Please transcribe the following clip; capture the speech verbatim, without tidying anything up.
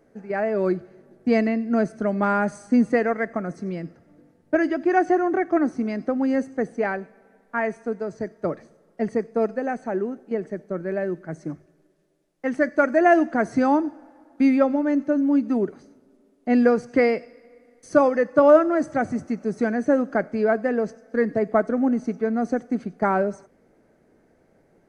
el día de hoy tienen nuestro más sincero reconocimiento. Pero yo quiero hacer un reconocimiento muy especial a estos dos sectores, el sector de la salud y el sector de la educación. El sector de la educación vivió momentos muy duros en los que, sobre todo nuestras instituciones educativas de los treinta y cuatro municipios no certificados,